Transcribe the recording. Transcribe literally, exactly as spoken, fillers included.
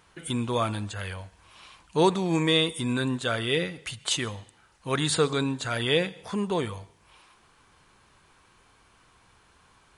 인도하는 자요, 어두움에 있는 자의 빛이요, 어리석은 자의 훈도요.